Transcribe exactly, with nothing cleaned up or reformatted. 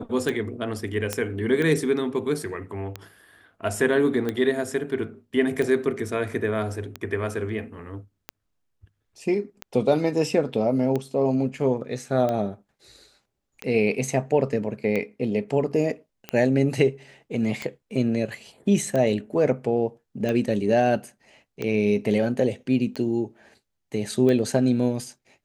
cosa que en verdad no se quiere hacer. Yo creo que la disciplina es un poco eso, igual como hacer algo que no quieres hacer, pero tienes que hacer porque sabes que te va a hacer, que te va a hacer bien, ¿o no? Sí, totalmente cierto, ¿ah? Me ha gustado mucho esa, eh, ese aporte porque el deporte realmente enej- energiza el cuerpo, da vitalidad, eh, te levanta el espíritu, te sube los ánimos.